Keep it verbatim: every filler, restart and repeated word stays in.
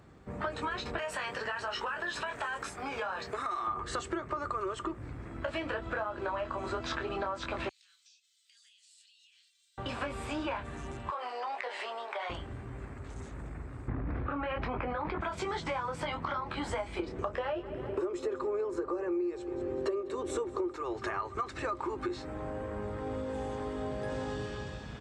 Quanto mais depressa a entregares aos guardas de Vartax, melhor. Ah, estás preocupada connosco? A Vendra Prog não é como os outros criminosos que enfrentamos. Ela é fria. E vazia, como nunca vi ninguém. Promete-me que não te aproximas dela sem o Kronk e o Zephyr, ok? Vamos ter com eles agora mesmo. Tenho tudo sob controle, Tal. Não te preocupes.